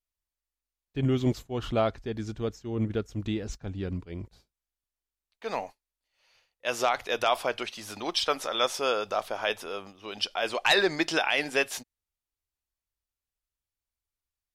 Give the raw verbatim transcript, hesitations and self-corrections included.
den Lösungsvorschlag, der die Situation wieder zum Deeskalieren bringt. Genau. Er sagt, er darf halt durch diese Notstandserlasse, darf er halt äh, so in, also alle Mittel einsetzen,